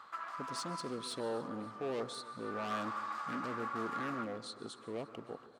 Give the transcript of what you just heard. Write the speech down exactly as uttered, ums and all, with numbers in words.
But the sensitive soul in the horse, the lion, and other brute animals is corruptible.